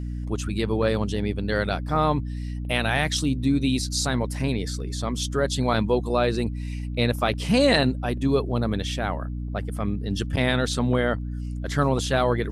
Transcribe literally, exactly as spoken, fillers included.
which we give away on jamie vandera dot com. And I actually do these simultaneously. So I'm stretching while I'm vocalizing. And if I can, I do it when I'm in a shower. Like if I'm in Japan or somewhere, I turn on the shower, get